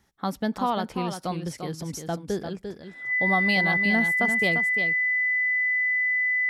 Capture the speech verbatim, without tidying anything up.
Hans mentala, Hans mentala tillstånd beskrivs som stabilt. stabilt. Och man menar, och man att menar nästa, nästa steg, steg